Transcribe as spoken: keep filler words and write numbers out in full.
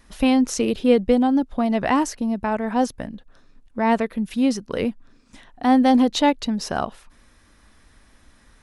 fancied he had been on the point of asking about her husband, rather confusedly, and then had checked himself.